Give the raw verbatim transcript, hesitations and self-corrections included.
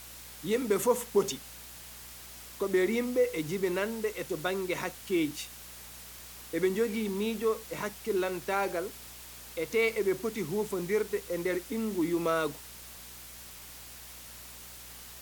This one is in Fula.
yimɓe fof poti ko ɓe rimɓe e jibinande e to bange hakkeji eɓe jogii miijo e hakkillantagal e te eɓe poti huufondirde e nder ɓingu yumaagu